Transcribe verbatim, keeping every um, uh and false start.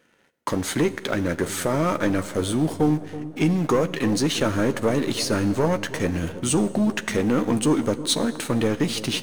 Konflikt, einer Gefahr, einer Versuchung, in Gott in Sicherheit, weil ich sein Wort kenne, so gut kenne und so überzeugt von der Richtigkeit